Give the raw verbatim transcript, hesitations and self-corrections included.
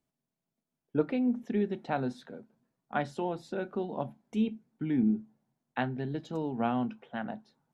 Looking through the telescope, I saw a circle of deep blue and the little round planet.